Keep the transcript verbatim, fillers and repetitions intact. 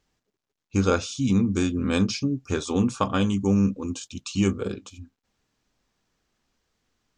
Hierarchien bilden Menschen, Personenvereinigungen und die Tierwelt.